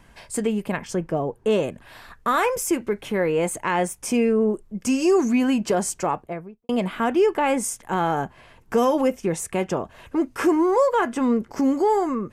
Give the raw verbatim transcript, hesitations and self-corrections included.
so that you can actually go in. I'm super curious as to, do you really just drop everything? And how do you guys uh, go with your schedule? 그럼 근무가 좀 궁금,